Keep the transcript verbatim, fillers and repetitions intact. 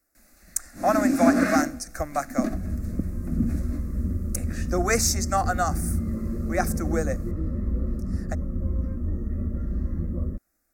I want to invite the band to come back up. The wish is not enough. We have to will it.